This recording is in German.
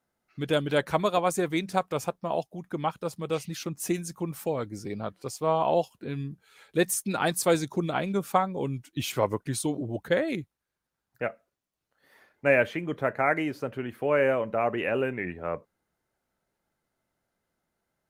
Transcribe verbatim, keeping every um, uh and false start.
Mit der, mit der Kamera, was ihr erwähnt habt, das hat man auch gut gemacht, dass man das nicht schon zehn Sekunden vorher gesehen hat. Das war auch im letzten ein, zwei Sekunden eingefangen und ich war wirklich so, okay. Ja. Naja, Shingo Takagi ist natürlich vorher und Darby Allin, ich habe